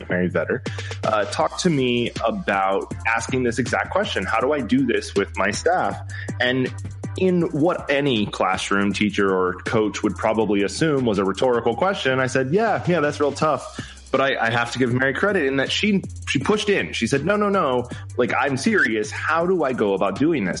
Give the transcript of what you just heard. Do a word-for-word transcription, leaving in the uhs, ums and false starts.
Mary Vetter, uh, talked to me about asking this exact question. How do I do this with my staff? And in what any classroom teacher or coach would probably assume was a rhetorical question, I said, yeah, yeah, that's real tough. But I, I have to give Mary credit in that she she pushed in. She said, no, no, no, like, I'm serious. How do I go about doing this?